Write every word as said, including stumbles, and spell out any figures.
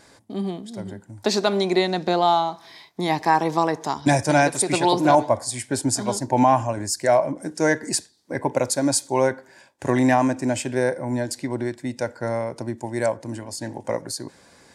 Mm-hmm. Tak řeknu. Takže tam nikdy nebyla nějaká rivalita? Ne, to ne, to spíš to jako naopak. Spíš jsme si vlastně pomáhali vždycky. A to, jak jako pracujeme spolu, jak prolínáme ty naše dvě umělecké odvětví, tak to vypovídá o tom, že vlastně opravdu si